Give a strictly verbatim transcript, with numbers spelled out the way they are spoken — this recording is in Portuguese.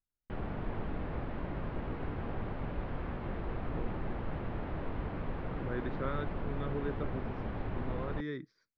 Vai deixar tipo, na roleta russa, assim, tipo, uma hora e é isso.